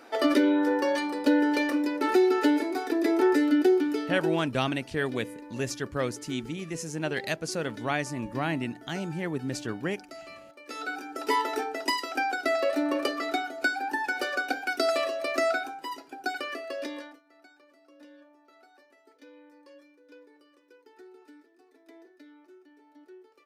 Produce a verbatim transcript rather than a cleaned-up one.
Hey everyone, Dominic here with Lister Pros T V. This is another episode of Rise and Grind, and I am here with Mister Rick.